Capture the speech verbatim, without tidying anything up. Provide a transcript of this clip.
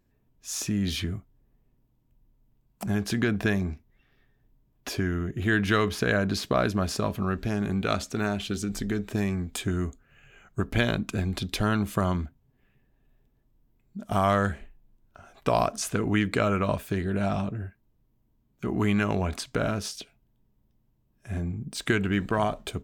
sees you. And it's a good thing to hear Job say, I despise myself and repent in dust and ashes. It's a good thing to repent and to turn from our thoughts that we've got it all figured out or that we know what's best. And it's good to be brought to a